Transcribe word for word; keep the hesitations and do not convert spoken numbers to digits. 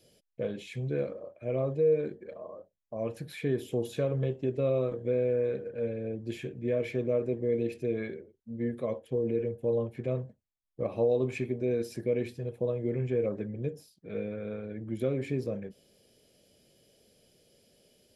Yani şimdi herhalde ya artık şey sosyal medyada ve e, dışı, diğer şeylerde böyle işte büyük aktörlerin falan filan ve havalı bir şekilde sigara içtiğini falan görünce herhalde millet e, güzel bir şey zannediyor.